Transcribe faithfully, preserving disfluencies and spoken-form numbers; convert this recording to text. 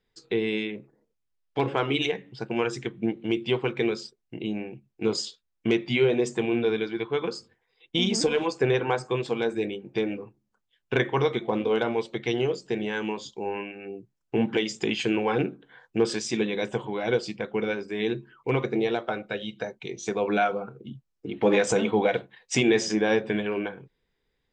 eh, por familia, o sea, como ahora sí que mi mi tío fue el que nos, in- nos metió en este mundo de los videojuegos, y Ujú. solemos tener más consolas de Nintendo. Recuerdo que cuando éramos pequeños teníamos un, un PlayStation One, no sé si lo llegaste a jugar o si te acuerdas de él, uno que tenía la pantallita que se doblaba y, y podías ahí jugar sin necesidad de tener una.